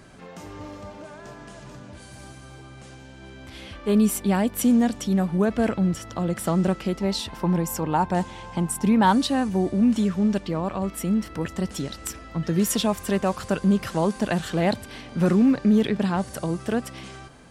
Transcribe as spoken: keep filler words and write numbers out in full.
Dennis Jeitzinner, Tina Huber und Alexandra Kedwesch vom Ressort Leben haben drei Menschen, die um die hundert Jahre alt sind, porträtiert. Und der Wissenschaftsredakteur Nick Walter erklärt, warum wir überhaupt altern.